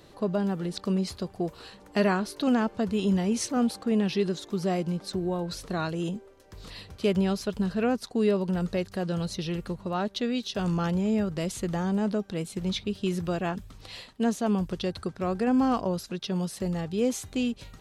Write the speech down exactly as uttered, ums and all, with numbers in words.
Koba na Bliskom istoku. Rastu napadi i na islamsku i na židovsku zajednicu u Australiji. Tjedni osvrt na Hrvatsku i ovog nam petka donosi Željko Kovačević, a manje je od deset dana do predsjedničkih izbora. Na samom početku programa osvrćemo se na vijesti